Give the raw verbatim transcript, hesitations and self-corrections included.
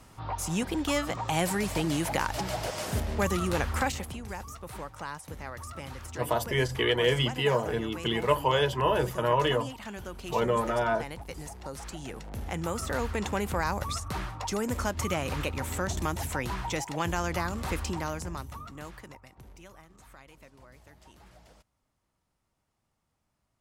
So you can give everything you've got. Whether you want to crush a few reps before class with our expanded strength. No fastidies que viene Eddie, tío. El pelirrojo es, ¿no? El zanahorio. Bueno, nada. And most are open twenty-four hours. Join the club today and get your first month free. Just one dollar down, fifteen dollars a month. No commitment. Deal ends Friday, February thirteenth.